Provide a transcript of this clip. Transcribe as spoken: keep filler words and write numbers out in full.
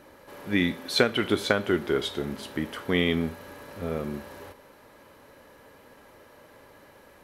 the center-to-center distance between um,